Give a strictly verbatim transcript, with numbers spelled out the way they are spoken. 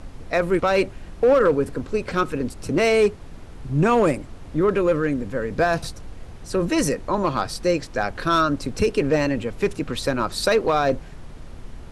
every bite. Order with complete confidence today, knowing you're delivering the very best. So visit omaha steaks dot com to take advantage of fifty percent off site-wide